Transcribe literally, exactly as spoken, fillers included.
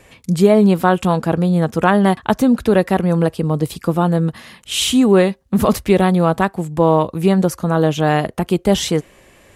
dzielnie walczą o karmienie naturalne, a tym, które karmią mlekiem modyfikowanym, siły w odpieraniu ataków, bo wiem doskonale, że takie też się